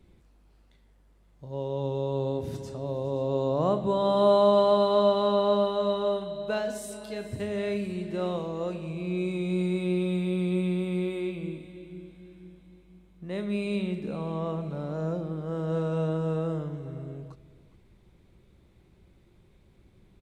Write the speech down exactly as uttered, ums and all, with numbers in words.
آفتابا بس که پیدایی نمیدانم